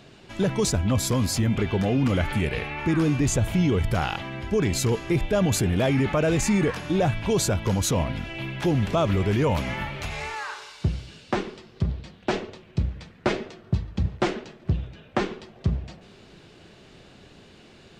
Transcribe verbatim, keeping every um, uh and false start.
Las cosas no son siempre como uno las quiere, pero el desafío está. Por eso estamos en el aire para decir las cosas como son. Con Pablo de León.